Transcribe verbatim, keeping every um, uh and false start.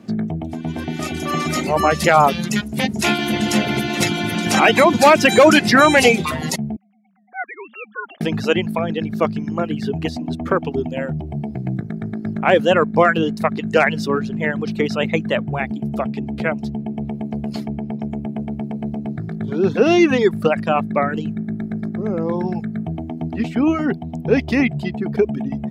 Oh my God. I don't want to go to Germany! Because I didn't find any fucking money, so I'm guessing there's purple in there. Either that or Barney the fucking dinosaurs in here, in which case I hate that wacky fucking cunt. Uh, hey there, fuck off, Barney. Well, you sure? I can't keep your company.